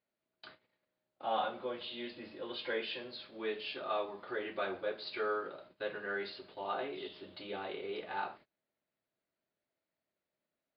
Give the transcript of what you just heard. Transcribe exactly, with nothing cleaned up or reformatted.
Uh, I'm going to use these illustrations which uh, were created by Webster Veterinary Supply. It's a D I A app.